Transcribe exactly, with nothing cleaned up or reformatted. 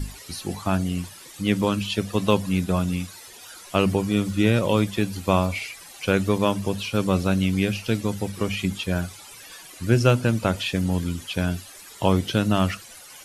wysłuchani, nie bądźcie podobni do nich, albowiem wie Ojciec wasz, czego wam potrzeba, zanim jeszcze go poprosicie. Wy zatem tak się módlcie: Ojcze nasz,